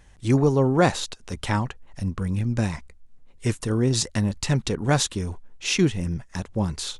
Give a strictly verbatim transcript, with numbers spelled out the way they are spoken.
You will arrest the Count and bring him back. If there is an attempt at rescue, shoot him at once.